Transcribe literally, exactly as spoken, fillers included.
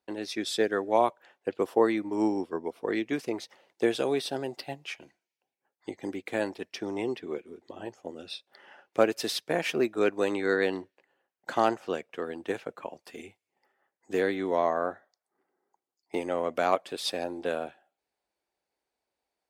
And as you sit or walk, that before you move or before you do things, there's always some intention. You can begin to tune into it with mindfulness. But it's especially good when you're in conflict or in difficulty. There you are, you know, about to send a